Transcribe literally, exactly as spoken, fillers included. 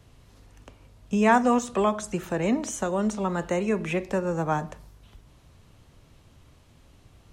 Hi ha dos blocs diferents segons la matèria objecte de debat.